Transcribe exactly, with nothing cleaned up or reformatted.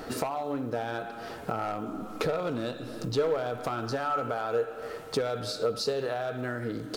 Following that um, covenant, Joab finds out about it. Joab's upset at Abner. He